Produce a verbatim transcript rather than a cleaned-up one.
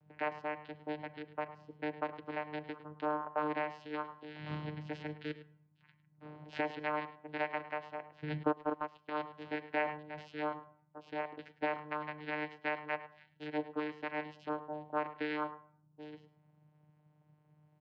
Casa que fue aquí participé particularmente junto a Horacio y se sentí sesión de la casa sin conformación y determinación, o sea, externo, a nivel externo, y después se realizó un cuarteo y